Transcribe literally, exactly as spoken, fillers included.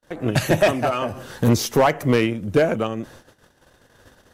lightning to come down and strike me dead on